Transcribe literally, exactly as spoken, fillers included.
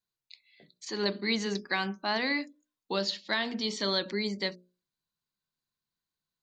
Celebrezze's grandfather was Frank de Celebrezze de